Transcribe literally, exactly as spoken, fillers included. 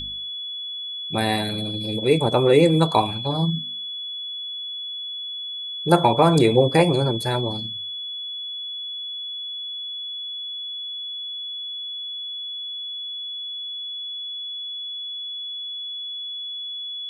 Mà lý khoa tâm lý nó còn có nó còn có nhiều môn khác nữa, làm sao mà.